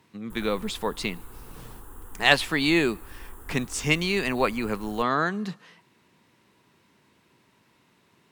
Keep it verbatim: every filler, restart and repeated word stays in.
We go verse fourteen. As for you, continue in what you have learned